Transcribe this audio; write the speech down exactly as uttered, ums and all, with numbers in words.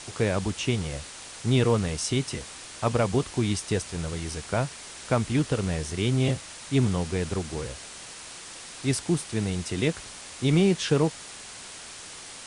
обучение, нейронные сети, обработку естественного языка, компьютерное зрение и многое другое. Искусственный интеллект имеет широкий